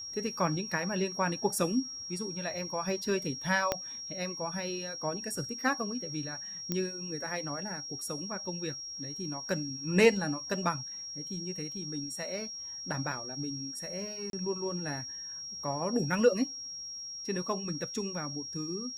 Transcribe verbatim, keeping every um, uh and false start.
Thế thì còn những cái mà liên quan đến cuộc sống, ví dụ như là em có hay chơi thể thao, hay em có hay có những cái sở thích khác không ấy? Tại vì là như người ta hay nói là cuộc sống và công việc đấy thì nó cần nên là nó cân bằng. Đấy thì như thế thì mình sẽ đảm bảo là mình sẽ luôn luôn là có đủ năng lượng ấy. Chứ nếu không mình tập trung vào một thứ